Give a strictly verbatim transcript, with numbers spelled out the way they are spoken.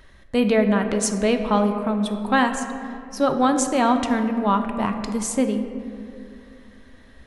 They dared not disobey Polychrome's request, so at once they all turned and walked back to the city.